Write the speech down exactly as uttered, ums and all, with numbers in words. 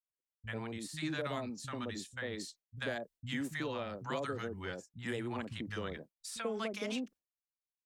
And, and when you see that on somebody's face that you feel a brotherhood with, you know, you want to keep doing it. So like any